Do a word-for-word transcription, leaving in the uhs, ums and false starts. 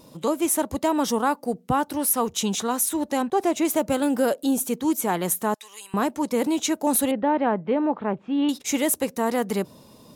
Dovii s-ar putea majora cu patru sau cinci la sută. Toate acestea pe lângă instituții ale statului mai puternice, consolidarea democrației și respectarea drepturilor.